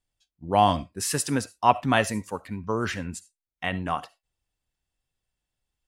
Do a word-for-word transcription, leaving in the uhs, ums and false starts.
Wrong. The system is optimizing for conversions and not